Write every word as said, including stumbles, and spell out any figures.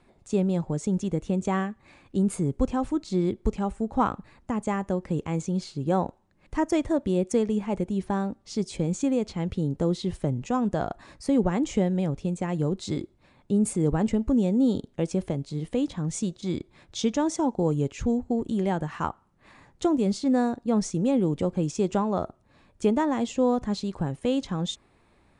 界面活性剂的添加，因此不挑肤质、不挑肤况，大家都可以安心使用。它最特别、最厉害的地方是全系列产品都是粉状的，所以完全没有添加油脂，因此完全不黏腻，而且粉质非常细致，持妆效果也出乎意料的好。重点是呢，用洗面乳就可以卸妆了。简单来说，它是一款非常